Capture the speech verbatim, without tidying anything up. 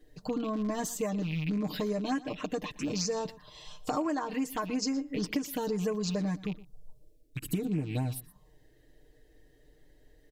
يكونوا الناس يعني بمخيمات أو حتى تحت الأشجار. فأول عريس عم يجي الكل صار يزوج بناته. كثير من الناس